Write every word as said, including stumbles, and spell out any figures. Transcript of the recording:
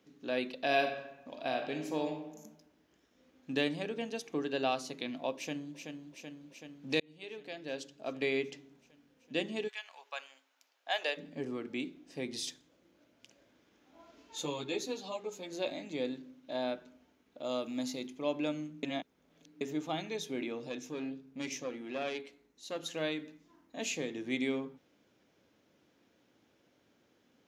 like app or app info. Then here you can just go to the last second option. Then here you can just update. Then here you can open, and then it would be fixed. So this is how to fix the N G L app uh, message problem. If you find this video helpful, make sure you like, subscribe and share the video.